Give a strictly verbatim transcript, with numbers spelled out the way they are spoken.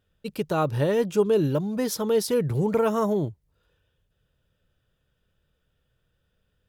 ये किताब है जो मैं लंबे समय से ढूंढ रहा हूँ।